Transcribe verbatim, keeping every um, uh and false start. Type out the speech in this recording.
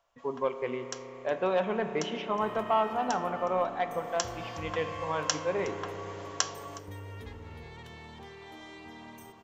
Football খেলি। এত আসলে বেশি সময় তো পাওয়া যায় না, মনে করো এক ঘন্টা ত্রিশ মিনিটের সময়ের ভিতরে